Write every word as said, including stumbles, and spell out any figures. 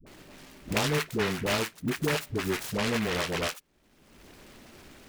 من کلونبرگ یکی از پزشکان مراقبت